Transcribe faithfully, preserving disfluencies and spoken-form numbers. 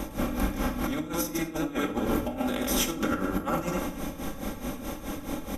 You will see the label on the extruder running.